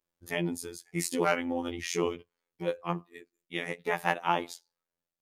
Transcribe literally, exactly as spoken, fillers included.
attendances. He's still having more than he should. But um, yeah, Gaff had eight.